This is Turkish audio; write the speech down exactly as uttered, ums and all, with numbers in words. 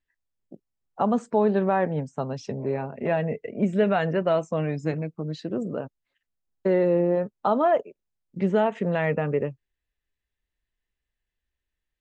Ama spoiler vermeyeyim sana şimdi ya. Yani izle bence, daha sonra üzerine konuşuruz da. Ee, ama güzel filmlerden biri.